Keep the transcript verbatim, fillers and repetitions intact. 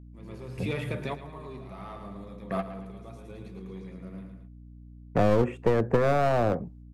Mas aqui acho que até uma oitava, nona temporada, tem bastante depois ainda, né? É, hoje tem até a,